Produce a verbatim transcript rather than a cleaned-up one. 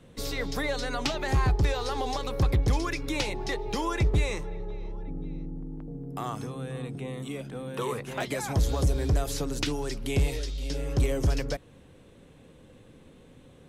Shit real and I'm loving how I feel. I'm a motherfucker, do it again, do it again. Uh, do it again, yeah, do it, do it. Again. I guess once wasn't enough, so let's do it again. Yeah, run it back.